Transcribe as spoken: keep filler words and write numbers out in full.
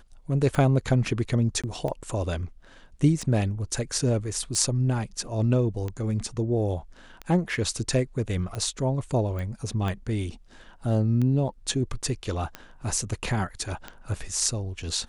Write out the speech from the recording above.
When they found the country becoming too hot for them, these men would take service with some knight or noble going to the war, anxious to take with him as strong a following as might be, and not too particular as to the character of his soldiers.